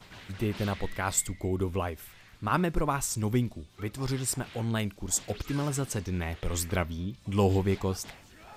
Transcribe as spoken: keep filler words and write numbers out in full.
Vítejte na podcastu Code of Life. Máme pro vás novinku. Vytvořili jsme online kurz optimalizace dne pro zdraví, dlouhověkost